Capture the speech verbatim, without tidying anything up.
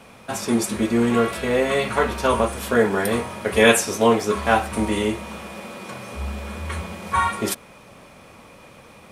That seems to be doing okay. Hard to tell about the frame rate. Okay, that's as long as the path can be.